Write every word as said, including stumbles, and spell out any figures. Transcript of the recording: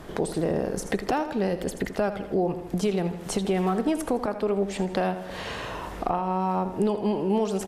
после спектакля. Это спектакль о деле Сергея Магнитского, который, в общем-то, ну, можно